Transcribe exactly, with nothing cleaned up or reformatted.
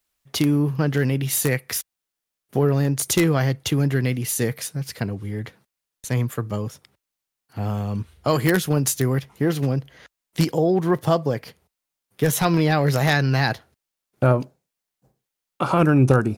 two hundred eighty-six. Borderlands two, I had two hundred eighty-six. That's kind of weird. Same for both. Um, oh, here's one, Stuart. Here's one. The Old Republic. Guess how many hours I had in that? Um, one hundred thirty.